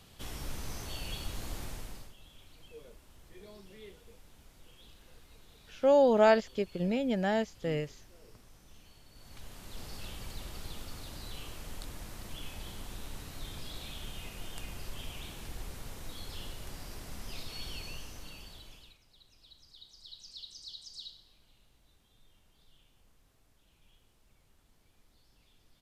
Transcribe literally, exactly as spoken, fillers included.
Шоу «Уральские пельмени» на стс.